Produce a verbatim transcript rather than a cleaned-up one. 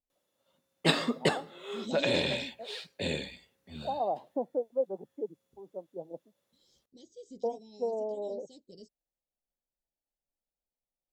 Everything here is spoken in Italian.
Eh, eh, eh. Ah, vedo che si è diffuso ampiamente. Ma sì, si trova si trova un Perché sacco adesso